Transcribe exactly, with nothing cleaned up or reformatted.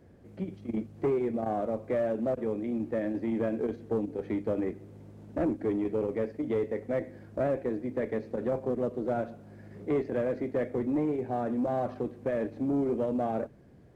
Kicsi témára kell nagyon intenzíven összpontosítani. Nem könnyű dolog ez, figyeljétek meg, ha elkezditek ezt a gyakorlatozást, észreveszitek, hogy néhány másodperc múlva már